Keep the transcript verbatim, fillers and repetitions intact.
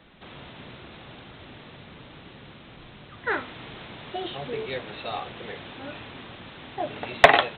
Ah, I don't think you ever saw it. Come here. Oh. Did you see that?